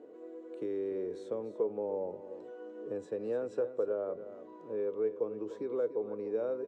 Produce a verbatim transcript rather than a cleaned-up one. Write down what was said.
que son como enseñanzas para eh, reconducir la comunidad